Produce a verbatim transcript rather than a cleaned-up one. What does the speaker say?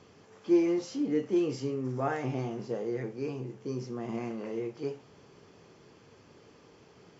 K you see the things in my hands ah okay the things in my hand ah okay